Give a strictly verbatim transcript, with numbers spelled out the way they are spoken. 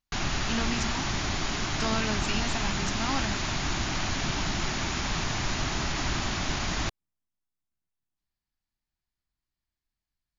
Y lo mismo todos los días a la misma hora.